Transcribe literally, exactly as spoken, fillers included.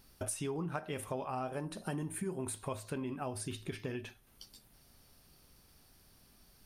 hat er Frau Arendt einen Führungsposten in Aussicht gestellt.